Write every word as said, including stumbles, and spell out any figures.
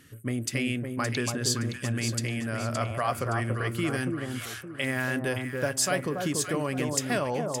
maintain, maintain my business my business and, and maintain a, a profit or even break even. And that cycle keeps going until